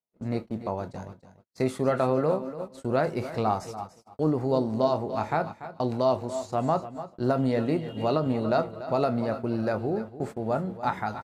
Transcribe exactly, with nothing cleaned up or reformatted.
নেকি পাওয়া যায়। সেই সূরাটা হলো সূরা ইখলাস। কুল হুয়াল্লাহু আহাদ আল্লাহুস সামাদ লাম ইয়ালিদ ওয়া লাম ইউলাদ ওয়া লাম ইয়াকুল লাহু কুফুয়ান আহাদ।